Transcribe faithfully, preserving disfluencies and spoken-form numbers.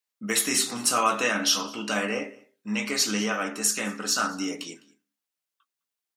Beste hizkuntza batean sortuta ere, nekez lehia gaitezke enpresa handiekin.